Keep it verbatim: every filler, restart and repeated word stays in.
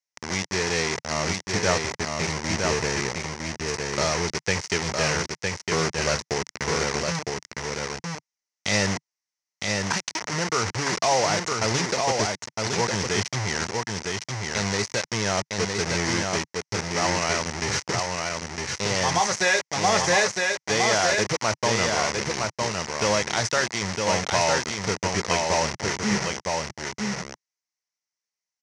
we did a uh, we did twenty fifteen we did a we did a uh, was a Thanksgiving dinner, the Thanksgiving dinner, less board or whatever, less board or whatever. And and I can't remember who. Oh, I I linked oh I I linked organization here, organization here, and they set me up with the new they put the Rowland Island news, Rowland Island news. My mama said, my mama said, said they uh, they put my phone number on. They put my phone number on. So like I started getting phone calls, people like calling, people like calling through.